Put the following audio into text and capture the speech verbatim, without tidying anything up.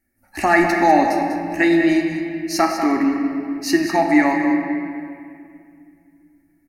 Rhaid bod rheini Sadwrn sy'n cofio